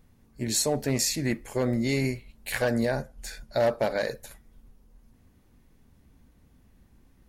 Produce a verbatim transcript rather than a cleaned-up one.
Ils sont ainsi les premiers crâniates à apparaître.